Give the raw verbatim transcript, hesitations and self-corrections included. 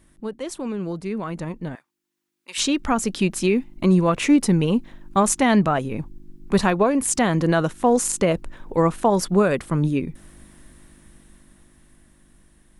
What this woman will do, I don't know. If she prosecutes you, and you are true to me, I'll stand by you. But I won't stand another false step or a false word from you.